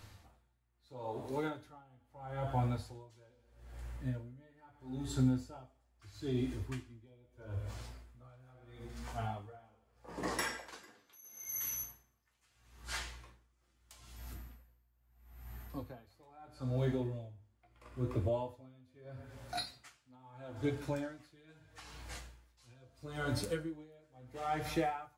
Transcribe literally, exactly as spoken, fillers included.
So we're going to try and pry up on this a little bit, and we may have to loosen this up to see if we can get it to not have any uh, rattle. Okay, still add some wiggle room with the ball flange here. Now I have good clearance here. I have clearance everywhere. My drive shaft